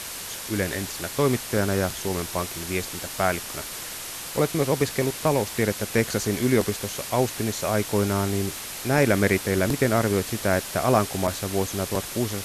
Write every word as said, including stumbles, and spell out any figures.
Ylen entisenä toimittajana ja Suomen Pankin viestintäpäällikkönä. Olet myös opiskellut taloustiedettä Texasin yliopistossa Austinissa aikoinaan, niin näillä meriteillä, miten arvioit sitä, että Alankomaissa vuosina tuhatkuusisataaseitsemänkymmentä